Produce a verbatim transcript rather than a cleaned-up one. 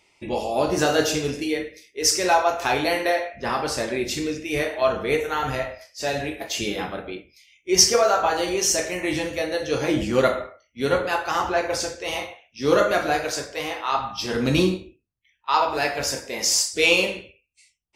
बहुत ही ज़्यादा अच्छी मिलती है। इसके अलावा थाईलैंड है जहाँ पर सैलरी अच्छी मिलती है, और वियतनाम है, सैलरी अच्छी है यहाँ पर भी। इसके बाद आप आ जाइए सेकंड रीजन के अंदर जो है यूरोप। यूरोप में आप कहाँ अप्लाई कर सकते हैं? यूरोप में अप्लाई कर सकते हैं आप जर्मनी, आप अप्लाई कर सकते हैं स्पेन,